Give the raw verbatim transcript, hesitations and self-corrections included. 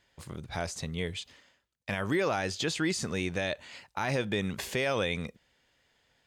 over the past ten years. And I realized just recently that I have been failing